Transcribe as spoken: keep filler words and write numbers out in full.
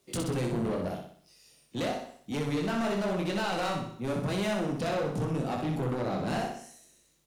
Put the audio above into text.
துணையை கொண்டு வந்தார் இல்ல. என்ன மாதிரி இருந்தா உனக்கு என்ன ஆகாம், இவன் பையன் உன் தேவை ஒரு பொண்ணு அப்படின்னு கொண்டு வராம